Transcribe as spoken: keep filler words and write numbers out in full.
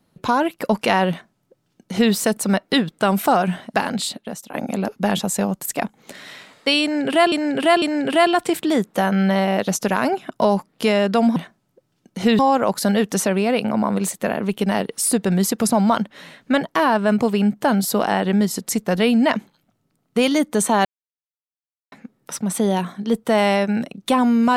park och är huset som är utanför Berns restaurang eller Berns asiatiska. Det är en, rel- en, rel- en relativt liten eh, restaurang och eh, de har, har också en uteservering om man vill sitta där, vilken är supermysig på sommaren. Men även på vintern så är det mysigt att sitta där inne. Det är lite så här, vad ska man säga, lite gammal